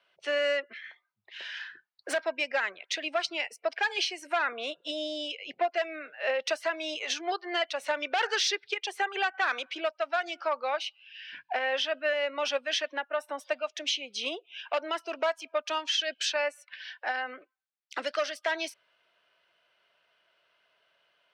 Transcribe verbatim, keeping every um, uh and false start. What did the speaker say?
zapobieganie, czyli właśnie spotkanie się z wami i, i potem czasami żmudne, czasami bardzo szybkie, czasami latami, pilotowanie kogoś, żeby może wyszedł na prostą z tego, w czym siedzi, od masturbacji począwszy przez um, wykorzystanie